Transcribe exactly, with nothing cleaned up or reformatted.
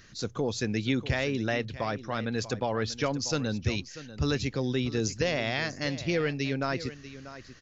Of course, in the U K, led by Prime Minister Boris Johnson and the political leaders there, and here in the United States.